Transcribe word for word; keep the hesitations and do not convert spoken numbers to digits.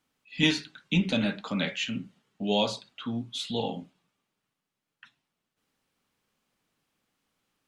His internet connection was too slow.